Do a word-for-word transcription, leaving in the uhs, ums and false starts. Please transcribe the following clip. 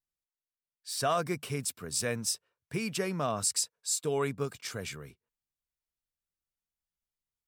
Saga Kids presents P J Masks Storybook Treasury.